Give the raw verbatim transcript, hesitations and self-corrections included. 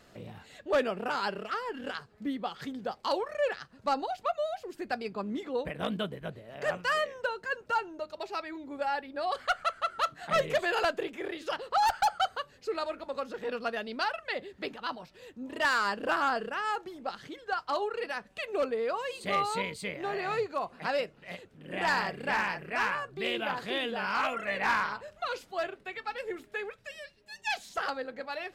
Bueno, ra, ra, ra. ¡Viva Hilda Aurrera! Vamos, vamos, usted también conmigo. Perdón, ¿dónde, dónde? Cantando, cantando, como sabe un gudari, ¿no? ¡Ay, que me da la triquirrisa! Su labor como consejero es la de animarme. Venga, vamos. Ra, ra, ra, viva Hilda Aurrera. Que no le oigo. Sí, sí, sí. No eh, le oigo. A ver. Eh, ra, ra, ra, viva Hilda Aurrera. Más fuerte, que parece usted. Usted ya sabe lo que parece.